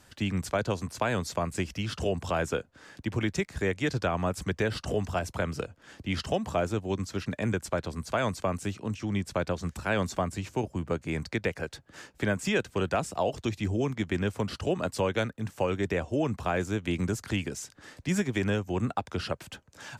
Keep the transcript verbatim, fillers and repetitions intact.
stiegen zweitausendzweiundzwanzig die Strompreise. Die Politik reagierte damals mit der Strompreisbremse. Die Strompreise wurden zwischen Ende zweitausendzweiundzwanzig und Juni zweitausenddreiundzwanzig vorübergehend gedeckelt. Finanziert wurde das auch durch die hohen Gewinne von Stromerzeugern infolge der hohen Preise wegen des Krieges. Diese Gewinne wurden abgeschöpft.